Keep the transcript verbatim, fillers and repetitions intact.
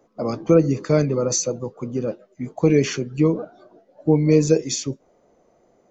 Abaturage kandi barasabwa kugira ibikoresho byo kumeza isuku.